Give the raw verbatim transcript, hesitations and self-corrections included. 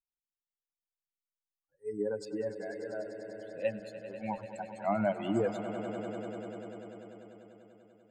Y ahora sí, acá, ya, no sé, me siento como que estancado en la vida. ¿Sí?